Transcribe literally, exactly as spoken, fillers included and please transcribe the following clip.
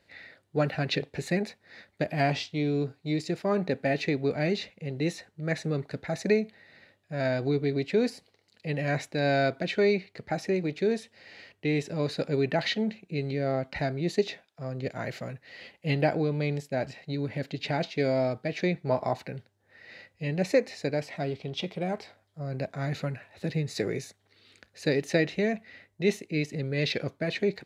one hundred percent, but as you use your phone, the battery will age, and this maximum capacity uh, will be reduced. And as the battery capacity reduces, there is also a reduction in your time usage on your iPhone, and that will mean that you will have to charge your battery more often. And that's it. So that's how you can check it out on the iPhone thirteen series. So it said here, this is a measure of battery